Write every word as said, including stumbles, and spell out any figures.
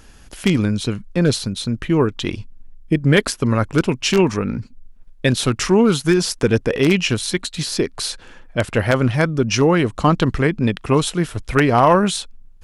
feelings of innocence and purity. It makes them like little children. And so true is this that at the age of sixty-six, after having had the joy of contemplating it closely for three hours,